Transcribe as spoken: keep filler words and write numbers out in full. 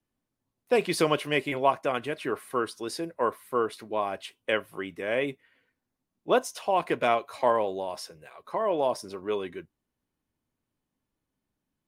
Thank you so much for making Locked On Jets your first listen or first watch every day. Let's talk about Carl Lawson now. Carl Lawson's a really good